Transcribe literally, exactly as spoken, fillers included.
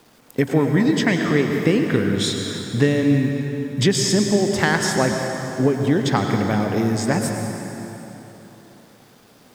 If we're really trying to create thinkers, then just simple tasks like what you're talking about is that's